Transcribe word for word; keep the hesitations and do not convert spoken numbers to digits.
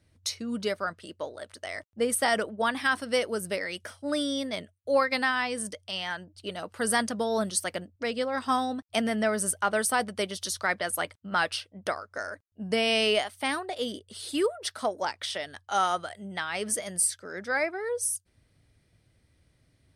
two different people lived there. They said one half of it was very clean and organized and, you know, presentable and just like a regular home. And then there was this other side that they just described as like much darker. They found a huge collection of knives and screwdrivers.